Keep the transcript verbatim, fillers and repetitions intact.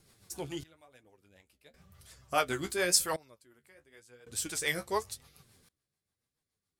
is nog niet helemaal in orde, denk ik. Hè? Ah, de route is veranderd natuurlijk. Hè. Er is, uh, de stoet is ingekort.